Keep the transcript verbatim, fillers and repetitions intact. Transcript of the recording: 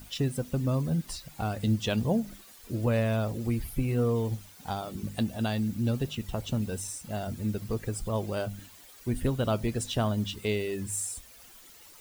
patches at the moment uh, in general, where we feel, um, and, and I know that you touch on this um, in the book as well, where we feel that our biggest challenge is